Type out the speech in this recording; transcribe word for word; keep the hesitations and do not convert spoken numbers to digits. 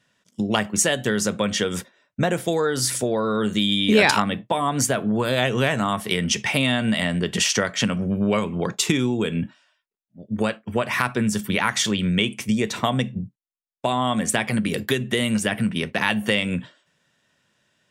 like we said, there's a bunch of metaphors for the yeah. atomic bombs that went off in Japan and the destruction of World War Two, and what what happens if we actually make the atomic bomb. Is that going to be a good thing? Is that going to be a bad thing?